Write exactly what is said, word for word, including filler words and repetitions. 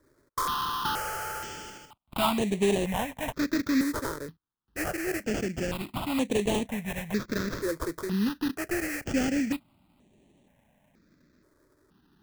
Chiamo dove Marta per cominciare. La signora passeggeri sono pregati di registrarsi al secondo per poter iniziare il